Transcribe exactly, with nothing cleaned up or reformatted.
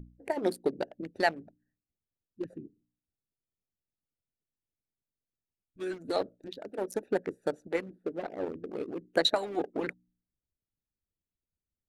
تعالَ نسكت بقى، نتلم. بالضبط، مش قادرة أوصف لك الsuspense بقى وال والتشوُّق وال